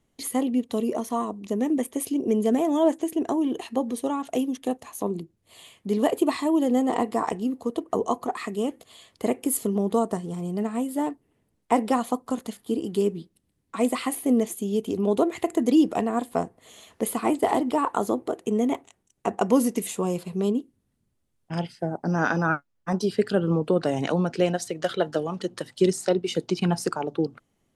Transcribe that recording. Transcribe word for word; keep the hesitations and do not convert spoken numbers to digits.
سلبي بطريقه صعب. زمان بستسلم، من زمان وانا بستسلم قوي للاحباط بسرعه في اي مشكله بتحصل لي. دلوقتي بحاول ان انا ارجع اجيب كتب او اقرا حاجات تركز في الموضوع ده، يعني ان انا عايزه ارجع افكر تفكير ايجابي، عايزه احسن نفسيتي. الموضوع محتاج تدريب انا عارفه، بس عايزه ارجع اظبط ان انا ابقى بوزيتيف شويه، فاهماني؟ عارفة، أنا أنا عندي فكرة للموضوع ده. يعني أول ما تلاقي نفسك داخلة في دوامة التفكير السلبي، شتتي نفسك على طول.